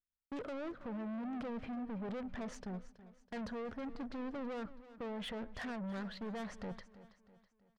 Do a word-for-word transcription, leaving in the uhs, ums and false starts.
The old woman gave him the wooden pestle, and told him to do the work for a short time while she rested.